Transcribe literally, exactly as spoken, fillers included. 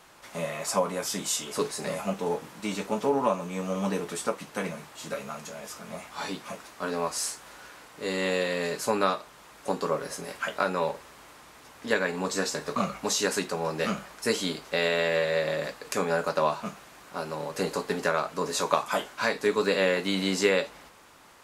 えー、触りやすいし、そうですね、えー、本当 ディージェー コントローラーの入門モデルとしてはぴったりのいちだいなんじゃないですかね。はい、はい、ありがとうございます。えー、そんなコントローラーですね、はい、あの野外に持ち出したりとかもしやすいと思うんで、うん、ぜひ、えー、興味のある方は、うん、あの手に取ってみたらどうでしょうか。はい、はい、ということで、えー、ディーディージェー